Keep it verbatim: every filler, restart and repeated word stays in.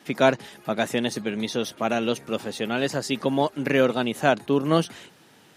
vacaciones y permisos para los profesionales, así como reorganizar turnos